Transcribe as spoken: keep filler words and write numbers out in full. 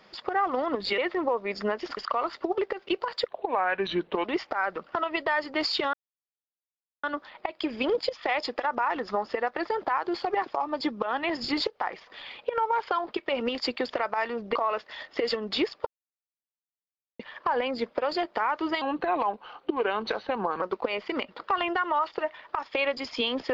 por alunos desenvolvidos nas escolas públicas e particulares de todo o estado. A novidade deste ano é que vinte e sete trabalhos vão ser apresentados sob a forma de banners digitais. Inovação que permite que os trabalhos de escolas sejam disponíveis, além de projetados em um telão durante a Semana do Conhecimento. Além da mostra, a Feira de Ciências